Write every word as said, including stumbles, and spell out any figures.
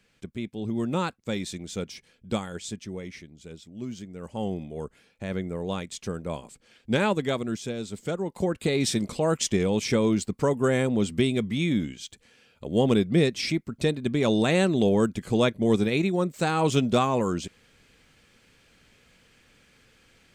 to people who are not facing such dire situations as losing their home or having their lights turned off. Now the governor says a federal court case in Clarksdale shows the program was being abused. A woman admits she pretended to be a landlord to collect more than eighty-one thousand dollars